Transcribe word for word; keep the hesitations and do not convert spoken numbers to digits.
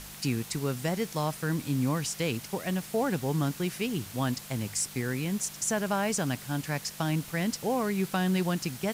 you to a vetted law firm in your state for an affordable monthly fee. Want an experienced set of eyes on a contract's fine print, or you finally want to get